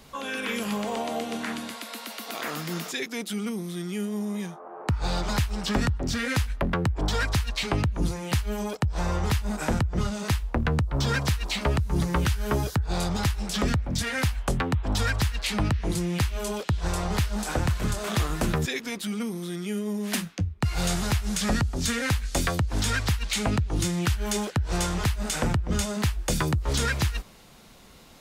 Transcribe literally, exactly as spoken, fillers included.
I'm addicted to losing you, yeah. I'm addicted, addicted to losing you. I'm, I'm addicted to losing you. I'm addicted, addicted to losing you. I'm, I'm addicted to losing you. I'm addicted, addicted to losing you. I'm, I'm addicted.